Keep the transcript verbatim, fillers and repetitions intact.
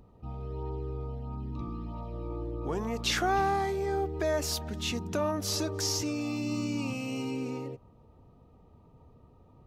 When you try your best but you don't succeed,